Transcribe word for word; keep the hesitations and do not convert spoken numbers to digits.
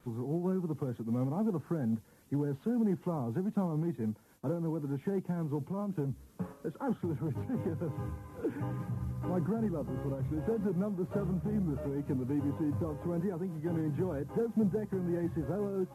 all over the place at the moment. I've got a friend, he wears so many flowers, every time I meet him, I don't know whether to shake hands or plant him. It's absolutely ridiculous. My granny loved this one, actually. It's entered number seventeen this week in the B B C Top twenty. I think you're going to enjoy it. Desmond Dekker and the Aces, oh oh